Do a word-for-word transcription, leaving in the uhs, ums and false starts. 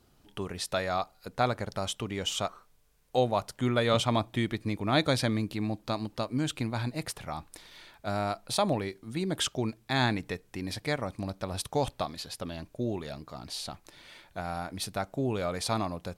kulttuurista, ja tällä kertaa studiossa ovat kyllä jo samat tyypit niin kuin aikaisemminkin, mutta, mutta myöskin vähän ekstraa. Samuli, viimeksi kun äänitettiin, niin sä kerroit mulle tällaisesta kohtaamisesta meidän kuulijan kanssa, missä tämä kuulija oli sanonut, että